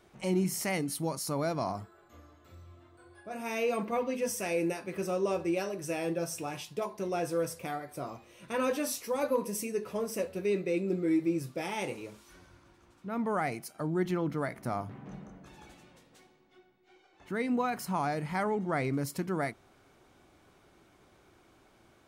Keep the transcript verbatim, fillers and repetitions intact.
any sense whatsoever. But hey, I'm probably just saying that because I love the Alexander slash Doctor Lazarus character, and I just struggle to see the concept of him being the movie's baddie. Number eight, original director. DreamWorks hired Harold Ramis to direct